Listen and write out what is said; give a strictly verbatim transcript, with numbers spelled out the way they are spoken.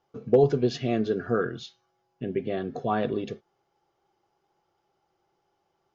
took both of his hands in hers and began quietly to